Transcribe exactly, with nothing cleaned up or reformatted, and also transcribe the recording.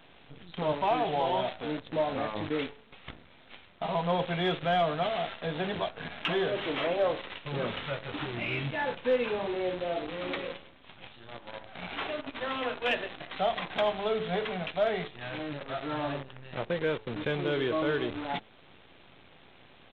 to a firewall outfit. It's small enough to be. I don't know if it is now or not. Is anybody? Here. He's got a fitting on the end of it. Something come loose and hit me in the face. I think that's some ten W thirty.